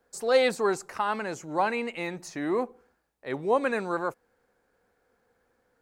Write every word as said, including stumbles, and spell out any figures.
Slaves were as common as running into a woman in river.